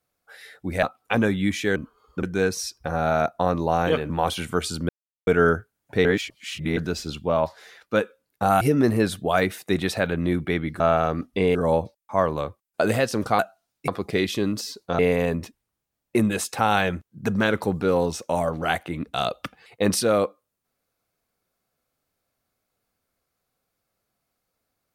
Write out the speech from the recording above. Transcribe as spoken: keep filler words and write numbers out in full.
We have, I know you shared this uh, online yep. and Monsters versus Men Twitter page. She did this as well. But uh, him and his wife, they just had a new baby um, and girl, Harlow. Uh, they had some complications, uh, and in this time, the medical bills are racking up. And so